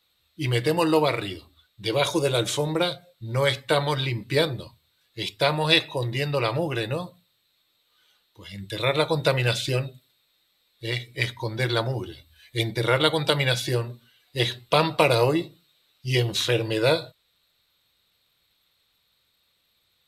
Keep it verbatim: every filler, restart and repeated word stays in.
y metemos lo barrido debajo de la alfombra, no estamos limpiando, estamos escondiendo la mugre, ¿no? Pues enterrar la contaminación es esconder la mugre. Enterrar la contaminación es pan para hoy y enfermedad